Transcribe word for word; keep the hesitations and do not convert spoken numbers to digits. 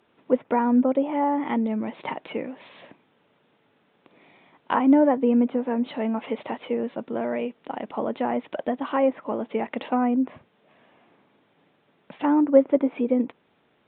with brown body hair and numerous tattoos. I know that the images I'm showing of his tattoos are blurry, I apologise, but they're the highest quality I could find. Found with the decedent